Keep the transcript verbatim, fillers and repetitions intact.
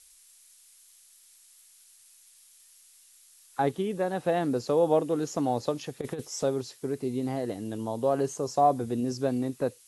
اكيد انا فاهم، بس هو برضه لسه ما وصلش فكره السايبر سيكيورتي دي نهائي، لان الموضوع لسه صعب بالنسبه ان انت